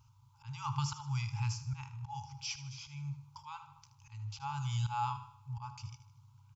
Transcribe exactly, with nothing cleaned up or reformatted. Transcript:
I knew a person who has met both Chu Shing Quan and Jah Lelawati.